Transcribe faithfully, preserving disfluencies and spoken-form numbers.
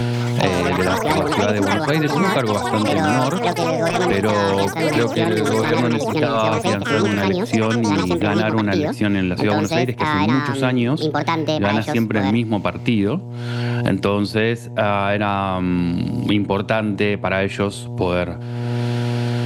eh, de la ciudad de Buenos Aires, un cargo bastante menor, pero creo que el gobierno necesitaba afianzar una elección y ganar una elección en la ciudad de Buenos Aires, que hace muchos años gana siempre el mismo partido. Entonces uh, era um, importante para ellos poder